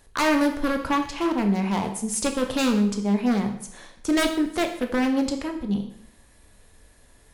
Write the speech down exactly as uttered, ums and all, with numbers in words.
I only put a cocked hat on their heads and stick a cane into their hands to make them fit for going into company."